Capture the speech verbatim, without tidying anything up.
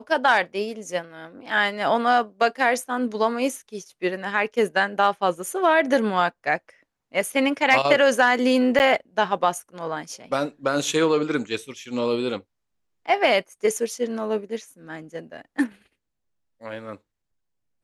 O kadar değil canım. Yani ona bakarsan bulamayız ki hiçbirini. Herkesten daha fazlası vardır muhakkak. Ya senin karakter Aa, özelliğinde daha baskın olan şey. ben ben şey olabilirim. Cesur Şirin olabilirim. Evet, cesur şirin olabilirsin bence de. Aynen.